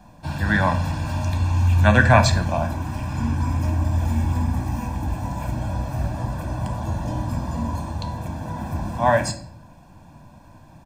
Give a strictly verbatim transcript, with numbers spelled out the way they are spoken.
Here we are. Another Costco buy. All right.